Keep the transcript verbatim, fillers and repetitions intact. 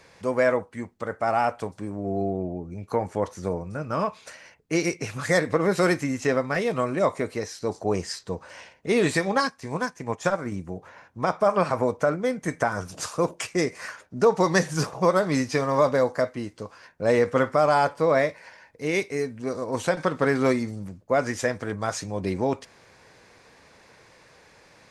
dove ero più preparato, più in comfort zone, no? E, e magari il professore ti diceva: Ma io non le ho che ho chiesto questo. E io dicevo: Un attimo, un attimo, ci arrivo. Ma parlavo talmente tanto che dopo mezz'ora mi dicevano: Vabbè, ho capito, lei è preparato, eh? E, e ho sempre preso i- quasi sempre il massimo dei voti.